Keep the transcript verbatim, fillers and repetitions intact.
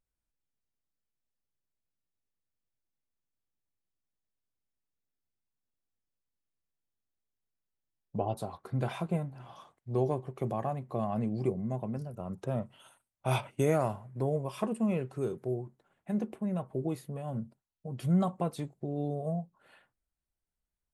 맞아. 근데 하긴, 아, 너가 그렇게 말하니까, 아니, 우리 엄마가 맨날 나한테, 아, 얘야, 너 하루 종일 그, 뭐, 핸드폰이나 보고 있으면, 어, 눈 나빠지고, 어?